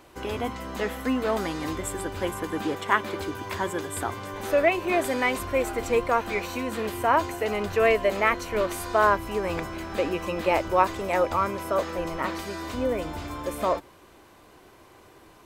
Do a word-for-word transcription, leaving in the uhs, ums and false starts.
They're free roaming, and this is a place where they'll be attracted to because of the salt. So right here is a nice place to take off your shoes and socks and enjoy the natural spa feeling that you can get walking out on the salt plain and actually feeling the salt.